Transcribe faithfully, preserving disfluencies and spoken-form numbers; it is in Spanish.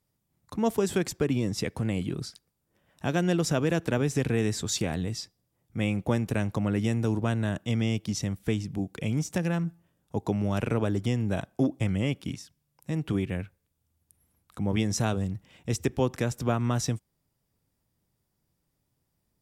¿Cómo fue su experiencia con ellos? Háganmelo saber a través de redes sociales. Me encuentran como Leyenda Urbana M X en Facebook e Instagram o como arroba leyenda U M X en Twitter. Como bien saben, este podcast va más en